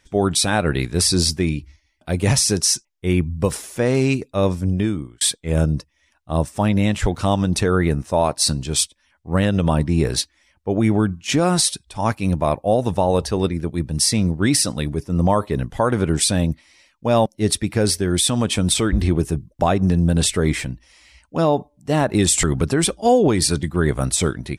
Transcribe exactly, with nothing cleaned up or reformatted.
Board Saturday. This is the, I guess it's a buffet of news and uh, financial commentary and thoughts and just random ideas. But we were just talking about all the volatility that we've been seeing recently within the market. And part of it are saying, well, it's because there's so much uncertainty with the Biden administration. Well, that is true, but there's always a degree of uncertainty.